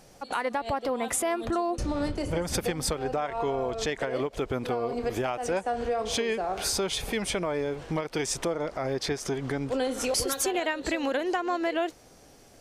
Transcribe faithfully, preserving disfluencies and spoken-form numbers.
Are dat poate un exemplu. Vrem să fim solidari cu cei care luptă pentru viață și să fim și noi mărturisitori a acestui gând. Susținerea în primul rând a mamelor